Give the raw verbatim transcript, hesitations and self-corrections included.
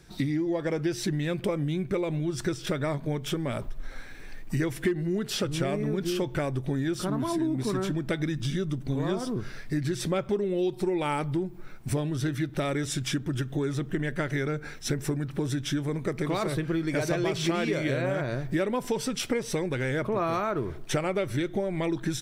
E o agradecimento a mim pela música Se Te Agarra com Outro Se Mata. E eu fiquei muito chateado, Meu muito Deus. chocado com isso. Cara me, maluco, me senti né? muito agredido com claro. isso. E disse, mas por um outro lado, vamos evitar esse tipo de coisa, porque minha carreira sempre foi muito positiva, nunca teve claro, essa, sempre ligado essa baixaria. É, né? é. E era uma força de expressão da época. Claro. Não tinha nada a ver com a maluquice